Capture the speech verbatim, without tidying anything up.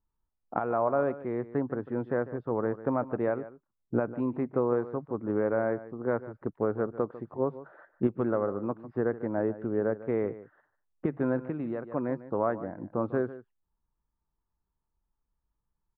A la hora de que esta impresión se hace sobre este material, la tinta y todo eso, pues libera estos gases que pueden ser tóxicos y pues la verdad no quisiera que nadie tuviera que, que tener que lidiar con esto, vaya. Entonces,